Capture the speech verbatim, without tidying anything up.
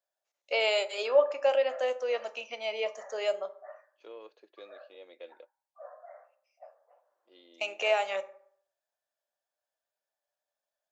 Eh, ¿y vos qué carrera estás estudiando? ¿Qué ingeniería estás estudiando? Yo estoy estudiando ingeniería mecánica. Y... ¿En qué año?